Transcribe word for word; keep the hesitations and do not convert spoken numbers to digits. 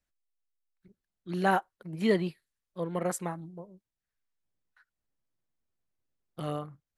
لا، جديدة دي، أول مرة أسمع م- اه